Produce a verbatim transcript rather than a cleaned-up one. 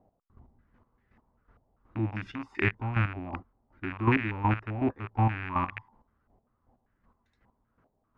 L'édifice est peint en noir. Le dos de la lanterne est peint en noir.